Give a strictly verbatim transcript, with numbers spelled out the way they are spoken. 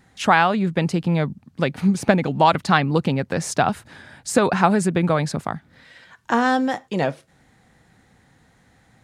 trial, you've been taking a like spending a lot of time looking at this stuff. So how has it been going so far? Um, you know,